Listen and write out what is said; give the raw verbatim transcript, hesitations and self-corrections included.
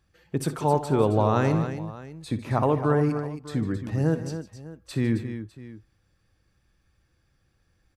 It's a call to align, to calibrate, to repent, to